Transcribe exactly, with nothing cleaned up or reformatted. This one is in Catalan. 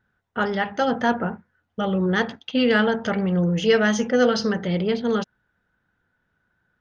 Al llarg de l'etapa, l'alumnat adquirirà la terminologia bàsica de les matèries en les